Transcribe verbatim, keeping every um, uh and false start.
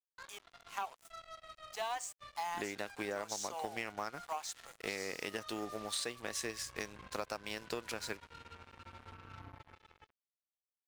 Le di la cuidar a mamá con mi hermana. Eh, ella estuvo como seis meses en tratamiento entre hacer